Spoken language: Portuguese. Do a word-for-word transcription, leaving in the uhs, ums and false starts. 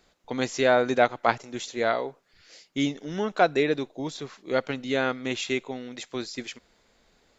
comecei a lidar com a parte industrial. E em uma cadeira do curso eu aprendi a mexer com dispositivos